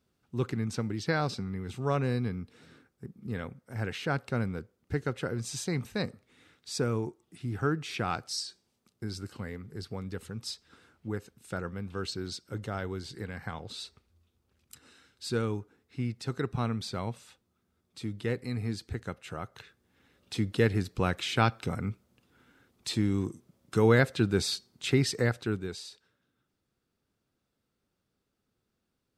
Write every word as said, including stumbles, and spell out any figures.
looking in somebody's house and he was running and, you know, had a shotgun in the pickup truck. It's the same thing. So he heard shots is the claim, is one difference with Fetterman versus a guy was in a house. So he took it upon himself to get in his pickup truck, to get his black shotgun, to go after this, chase after this